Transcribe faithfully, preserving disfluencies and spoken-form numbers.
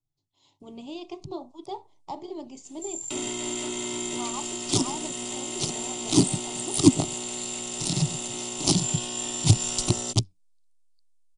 وان هي كانت موجودة قبل ما جسمنا يتخلق وعاشت في عالم تاني.